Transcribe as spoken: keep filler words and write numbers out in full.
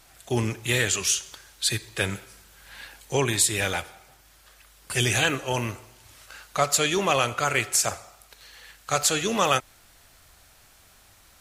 kun Jeesus sitten oli siellä. Eli hän on, katso Jumalan karitsa, katso Jumalan